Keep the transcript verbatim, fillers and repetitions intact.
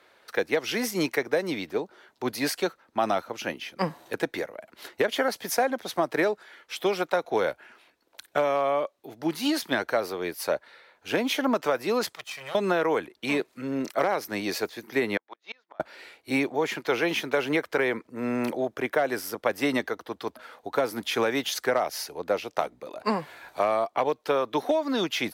сказать, я в жизни никогда не видел буддистских монахов-женщин. Mm. Это первое. Я вчера специально посмотрел, что же такое. В буддизме, оказывается, женщинам отводилась подчиненная роль. И разные есть ответвления буддизма. И, в общем-то, женщин даже некоторые упрекали за падение, как тут, тут указано, человеческой расы. Вот даже так было. Mm. А, а вот духовные учитель